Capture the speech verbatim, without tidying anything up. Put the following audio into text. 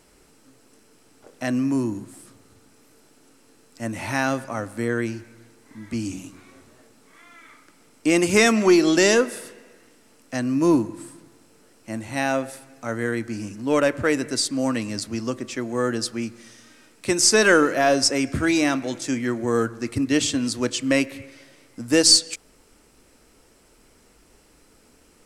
and move and have our very being. In him we live and move and have our very being. Lord, I pray that this morning as we look at your word, as we consider as a preamble to your word the conditions which make this